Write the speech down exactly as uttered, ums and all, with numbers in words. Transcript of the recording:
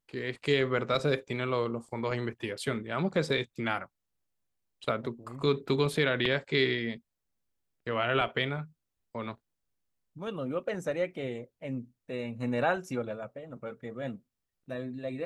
que es que, en verdad, se destinen lo- los fondos a investigación. Digamos que se destinaron. O sea, ¿tú, Ok. cu- tú considerarías que, que vale la pena o no? Bueno, yo pensaría que en, en general sí vale la pena, porque bueno, la, la idea